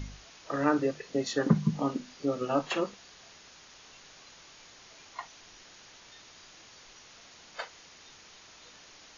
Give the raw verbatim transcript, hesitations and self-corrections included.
run the application on your laptop.